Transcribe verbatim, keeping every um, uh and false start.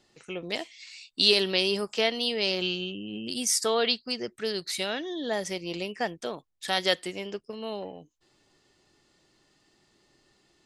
Colombia. Y él me dijo que a nivel histórico y de producción la serie le encantó. O sea, ya teniendo como